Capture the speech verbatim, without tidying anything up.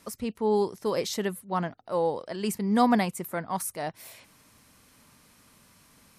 Lots of people thought it should have won, an, or at least been nominated for an Oscar.